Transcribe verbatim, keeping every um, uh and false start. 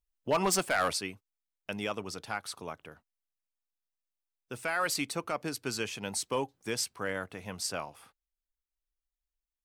One was a Pharisee, and the other was a tax collector. The Pharisee took up his position and spoke this prayer to himself.